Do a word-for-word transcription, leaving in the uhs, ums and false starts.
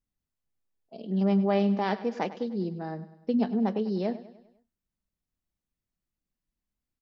Nghe quen quen ta, cái phải cái gì mà tiếng Nhật nó là cái gì á?